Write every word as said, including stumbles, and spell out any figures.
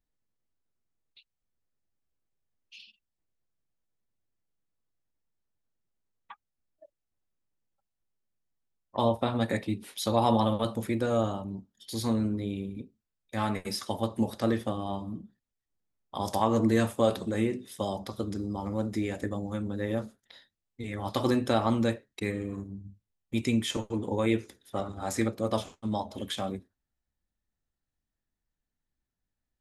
اه فاهمك اكيد، بصراحة معلومات مفيدة، خصوصا اني يعني ثقافات مختلفة هتعرض ليها في وقت قليل، فأعتقد المعلومات دي هتبقى مهمة ليا. إيه، وأعتقد أنت عندك ميتينج شغل قريب، فهسيبك دلوقتي عشان ما أعطلكش عليه.